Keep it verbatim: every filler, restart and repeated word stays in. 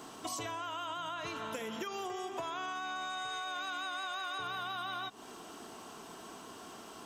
Сяйте, Люба.